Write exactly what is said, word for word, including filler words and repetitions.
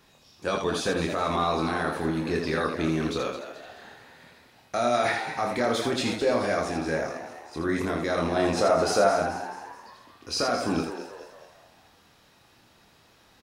upwards of seventy-five miles an hour before you get the R P Ms up. Uh, I've got to switch these bell housings out. The reason I've got them laying side by side, aside from the